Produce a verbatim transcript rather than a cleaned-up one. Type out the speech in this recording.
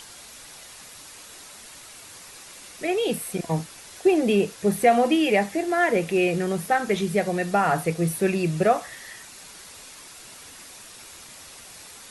Benissimo. Quindi possiamo dire, affermare che nonostante ci sia come base questo libro,